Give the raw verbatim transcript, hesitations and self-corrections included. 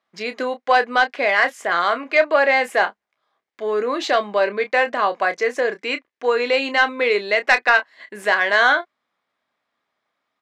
जितू पद्मा खेळांत सामकें बरें आसा. पोरूं शंबर मीटर धांवपाचे सर्तींत पयलें इनाम मेळिल्लें ताका, जाणा?